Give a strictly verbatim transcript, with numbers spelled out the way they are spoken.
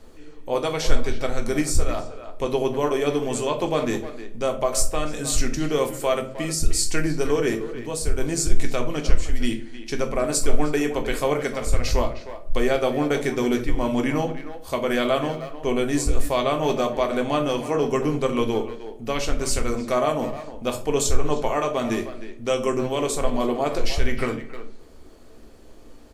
او دا شانت ترهګری سره په دغه دوړو یادو موضوعاتو باندې د پاکستان انسټیټیوټ فار پیس سټډي د لوري دوه سټډنیز کتابونه چاپ شوي دي چې د پرانست غونډه یې په پیښور کې تر سره شو. په یاد غونډه کې دولتي مامورینو، خبريالانو، ټولنیز فعالانو او د پارلمان غړو ګډون درلودو. دا شانت سټډنکارانو د خپل سټډنو په اړه باندې د ګډونوالو سره معلومات شریک کړل.